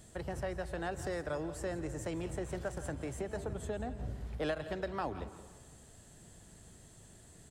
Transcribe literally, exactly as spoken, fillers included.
La emergencia habitacional se traduce en dieciséis mil seiscientas sesenta y siete soluciones en la región del Maule.